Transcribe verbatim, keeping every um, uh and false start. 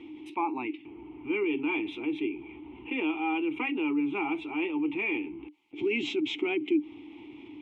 Spotlight. Very nice, I see. Here are the final results I obtained. Please subscribe to